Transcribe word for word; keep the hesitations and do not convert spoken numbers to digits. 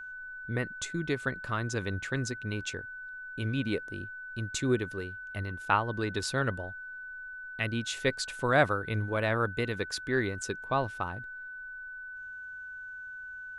meant two different kinds of intrinsic nature, immediately, intuitively, and infallibly discernible, and each fixed forever in whatever bit of experience it qualified.